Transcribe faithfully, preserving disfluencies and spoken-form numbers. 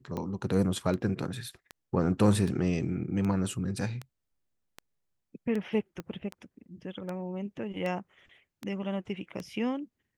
lo, lo que todavía nos falta. Entonces, bueno, entonces me, me mandas un mensaje. Perfecto, perfecto. Entonces, un momento, ya dejo la notificación.